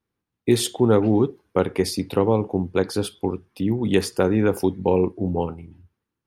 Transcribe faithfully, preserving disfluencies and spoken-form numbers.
És conegut perquè s'hi troba el complex esportiu i estadi de futbol homònim.